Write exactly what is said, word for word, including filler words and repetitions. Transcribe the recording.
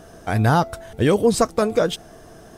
Anak, ayokong saktan ka.